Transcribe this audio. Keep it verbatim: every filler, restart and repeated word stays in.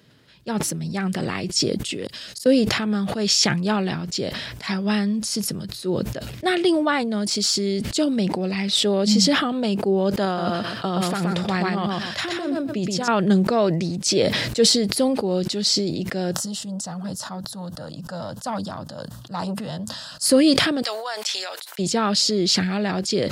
要怎么样的来解决，所以他们会想要了解台湾是怎么做的。那另外呢，其实就美国来说，其实好像美国的呃访团哦，他们比较能够理解，就是中国就是一个资讯战会操作的一个造谣的来源，所以他们的问题有比较是想要了解